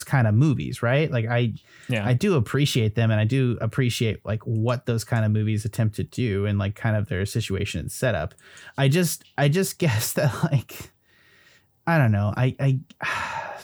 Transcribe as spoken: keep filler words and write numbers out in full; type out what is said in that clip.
kind of movies, right? Like I, yeah. I do appreciate them, and I do appreciate like what those kind of movies attempt to do and like kind of their situation and setup. I just, I just guess that like, I don't know. I, I,